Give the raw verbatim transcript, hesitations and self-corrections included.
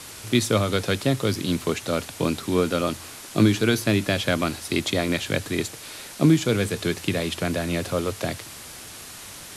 Visszahallgathatják az infostart pont hu oldalon. A műsor összeállításában Szécsi Ágnes vett részt. A műsorvezetőt Király István Dánielt hallották.